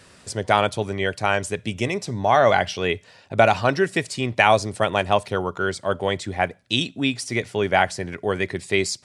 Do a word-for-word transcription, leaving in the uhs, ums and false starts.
McDonough told the New York Times that beginning tomorrow, actually, about one hundred fifteen thousand frontline healthcare workers are going to have eight weeks to get fully vaccinated, or they could face